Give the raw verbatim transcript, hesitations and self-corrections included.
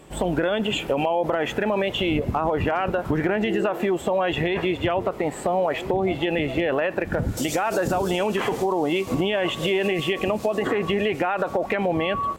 são grandes, é uma obra extremamente arrojada. Os grandes desafios são as redes de alta tensão, as torres de energia elétrica ligadas à União de Tucuruí, linhas de energia que não podem ser desligadas a qualquer momento.